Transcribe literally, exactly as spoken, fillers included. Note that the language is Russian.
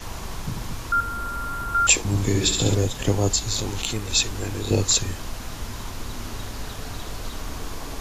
Почему перестали открываться замки на сигнализации?